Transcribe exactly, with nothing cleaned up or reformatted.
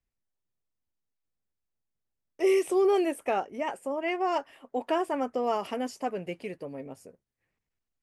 ええ、そうなんですか。いや、それはお母様とは話多分できると思います。